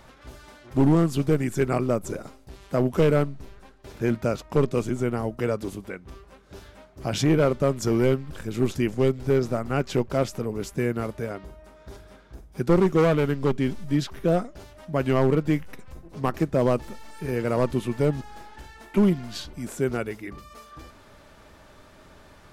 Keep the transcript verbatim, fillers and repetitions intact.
Buruan zuten izen aldatzea, eta bukaeran Celtas Cortos izena aukeratu zuten. Hasiera hartan zeuden Jesus Cifuentes da Nacho Castro besteen artean. Etorriko da lehenengo diska, baino aurretik maketa bat e, grabatu zuten Twins izenarekin.